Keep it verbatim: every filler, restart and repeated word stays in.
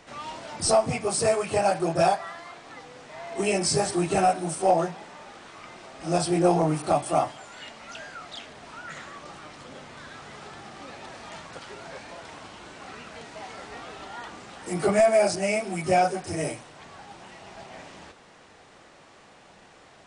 Some people say we cannot go back. We insist we cannot move forward unless we know where we've come from. In Kamehameha's name, we gather today.